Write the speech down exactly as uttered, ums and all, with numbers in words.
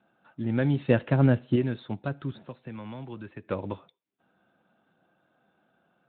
Les mammifères carnassiers ne sont pas tous forcément membres de cet ordre.